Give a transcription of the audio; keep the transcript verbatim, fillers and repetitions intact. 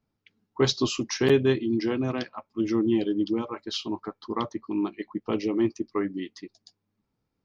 Questo succede in genere a prigionieri di guerra che sono catturati con equipaggiamenti proibiti.